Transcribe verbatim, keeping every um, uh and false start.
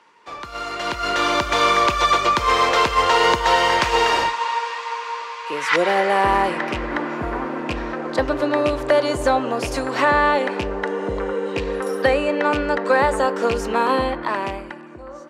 Here's what I like. Jumping from a roof that is almost too high. Laying on the grass, I close my eyes.